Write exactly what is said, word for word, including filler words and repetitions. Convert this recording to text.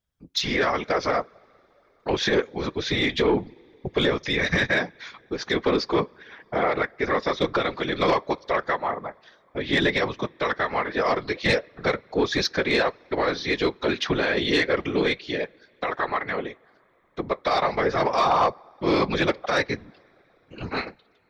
जी हल्का सा उसे उस, उसी जो उपले होती है उसके ऊपर उसको अ, रख के थोड़ा सा उसको गर्म कर लिया, मतलब आपको तड़का मारना है। और ये लेके आप उसको तड़का मार दीजिए। और देखिए अगर कोशिश करिए, आपके पास ये जो कलछुल है ये अगर लोहे की है तड़का मारने वाली, तो बता रहा हूँ भाई साहब आप, मुझे लगता है कि